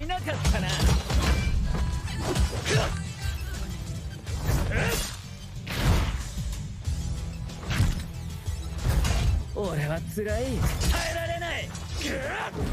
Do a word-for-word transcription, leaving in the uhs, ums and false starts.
いなかったな。俺は辛い、耐えられない。